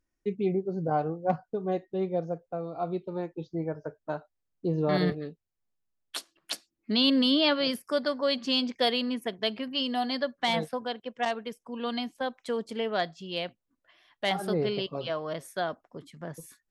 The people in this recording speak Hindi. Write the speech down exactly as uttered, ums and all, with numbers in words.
इस पीढ़ी को सुधारूंगा तो मैं इतना ही कर सकता हूँ, अभी तो मैं कुछ नहीं कर सकता इस बारे में। नहीं नहीं, अब इसको तो कोई चेंज कर ही नहीं सकता, क्योंकि इन्होंने तो पैसों करके, प्राइवेट स्कूलों ने सब चोचलेबाजी है, पैसों के लिए किया हुआ है सब कुछ बस।